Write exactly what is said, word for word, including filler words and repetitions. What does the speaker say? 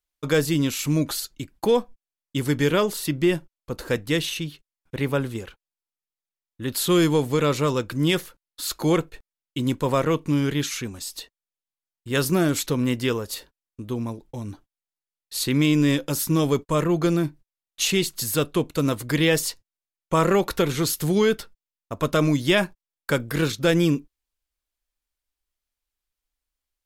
в магазине «Шмукс и Ко» и выбирал себе подходящий револьвер. Лицо его выражало гнев, скорбь и неповоротную решимость. «Я знаю, что мне делать», — думал он. «Семейные основы поруганы, честь затоптана в грязь, порок торжествует, а потому я, как гражданин